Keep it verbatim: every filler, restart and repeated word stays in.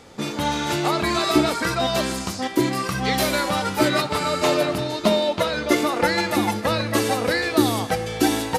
Arriba los vecinos. Y que levante la mano todo el mundo. Palmas arriba, palmas arriba.